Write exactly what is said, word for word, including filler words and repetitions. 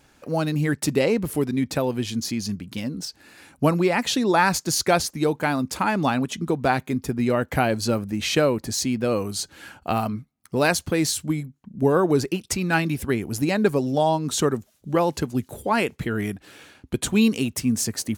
One in here today before the new television season begins. When we actually last discussed the Oak Island timeline, which you can go back into the archives of the show to see those, um, the last place we were was eighteen ninety-three. It was the end of a long, sort of relatively quiet period between eighteen sixty,